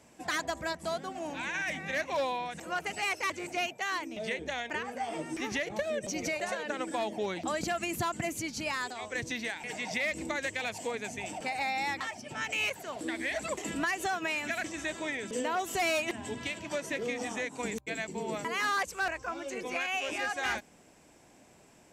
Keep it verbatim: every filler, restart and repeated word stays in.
Pra todo mundo. Ah, entregou. Você conhece a D J Tani? D J Tani. Prazer. D J Tani. D J Tani. Você tá no palco hoje? Hoje eu vim só prestigiar. Só prestigiar. É D J que faz aquelas coisas assim. Que é. Ótima nisso. Tá vendo? Mais ou menos. O que ela quis dizer com isso? Não sei. O que que você quis dizer com isso? Que ela é boa? Ela é ótima como D J. Como é que você sabe?